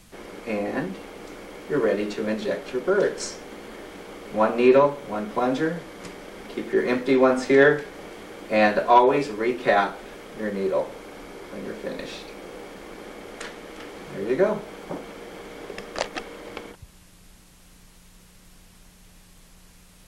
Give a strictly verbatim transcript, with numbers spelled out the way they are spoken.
And you're ready to inject your birds. One needle, one plunger. Keep your empty ones here, and always recap your needle when you're finished. There you go.